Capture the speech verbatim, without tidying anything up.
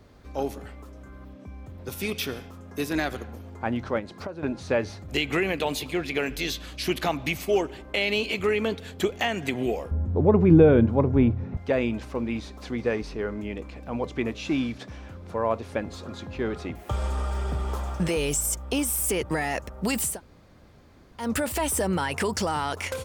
over. The future is inevitable. And Ukraine's president says the agreement on security guarantees should come before any agreement to end the war. But what have we learned? What have we gained from these three days here in Munich? And what's been achieved for our defence and security? This is SITREP with and Professor Michael Clark.